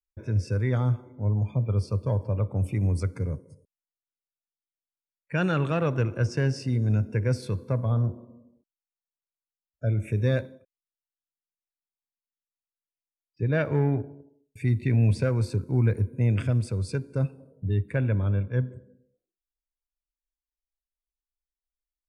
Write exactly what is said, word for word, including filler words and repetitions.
سريعة والمحاضرة ستعطى لكم في مذكرات. كان الغرض الأساسي من التجسد طبعا الفداء. تلاقوا في تيموثاوس الأولى اتنين خمسة وستة بيتكلم عن الابن